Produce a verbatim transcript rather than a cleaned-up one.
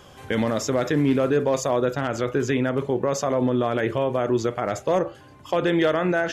به مناسبت میلاد با سعادت حضرت زینب کبری سلام الله علیها و روز پرستار، خادمیاران در